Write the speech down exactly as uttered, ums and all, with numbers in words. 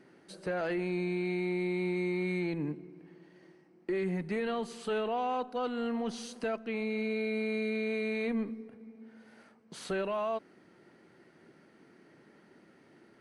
نستعين اهدنا الصراط المستقيم صراط